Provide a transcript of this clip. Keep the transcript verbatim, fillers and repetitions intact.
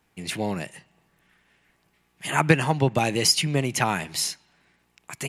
won't it? Man, I've been humbled by this too many times. I think